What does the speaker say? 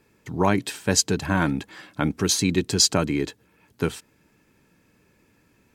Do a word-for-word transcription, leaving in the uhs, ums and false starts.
right festered hand and proceeded to study it. The